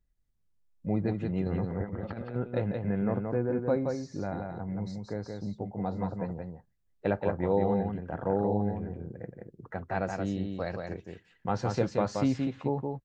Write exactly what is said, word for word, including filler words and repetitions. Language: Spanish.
muy definido, ¿no? Por ejemplo, en, en el norte del país la, la música es un poco más norteña. El acordeón, el guitarrón, el, el, el cantar así fuerte. Más hacia el Pacífico